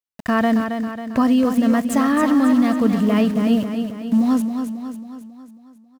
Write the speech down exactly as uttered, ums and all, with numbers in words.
कारण परियोजनामा चार महिनाको ढिलाइ हुने